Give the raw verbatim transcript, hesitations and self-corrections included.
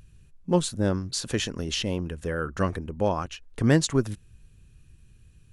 most of them sufficiently ashamed of their drunken debauch, commenced with